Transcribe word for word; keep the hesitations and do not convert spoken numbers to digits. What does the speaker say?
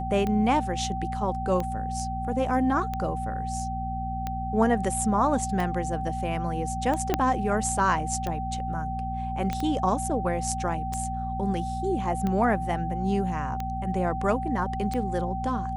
They never should be called gophers, for they are not gophers. One of the smallest members of the family is just about your size, Striped Chipmunk, and he also wears stripes, only he has more of them than you have, and they are broken up into little dots.